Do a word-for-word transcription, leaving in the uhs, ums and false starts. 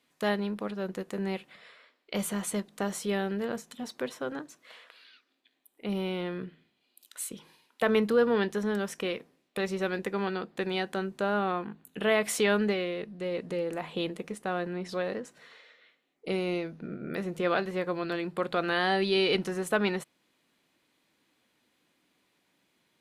tan importante tener esa aceptación de las otras personas. Eh, sí, también tuve momentos en los que precisamente como no tenía tanta reacción de, de, de la gente que estaba en mis redes, eh, me sentía mal, decía como no le importó a nadie, entonces también es-